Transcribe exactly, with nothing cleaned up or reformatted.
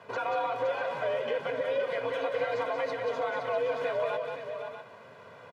Yo he percibido que muchos aficionados a Mamés y muchos han aplaudido este gol.